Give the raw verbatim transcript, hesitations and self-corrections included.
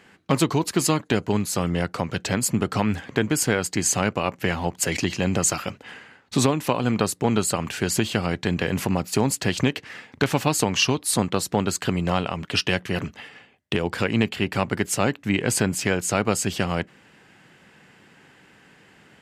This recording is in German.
Also kurz gesagt, der Bund soll mehr Kompetenzen bekommen, denn bisher ist die Cyberabwehr hauptsächlich Ländersache. So sollen vor allem das Bundesamt für Sicherheit in der Informationstechnik, der Verfassungsschutz und das Bundeskriminalamt gestärkt werden. Der Ukraine-Krieg habe gezeigt, wie essentiell Cybersicherheit